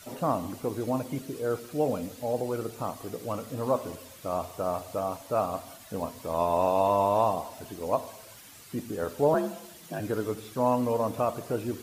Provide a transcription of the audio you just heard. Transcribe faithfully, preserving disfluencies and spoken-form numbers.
tongue because we want to keep the air flowing all the way to the top. We don't want it interrupted. Da, da, da, da. We want da as you go up. Keep the air flowing and get a good strong note on top because you've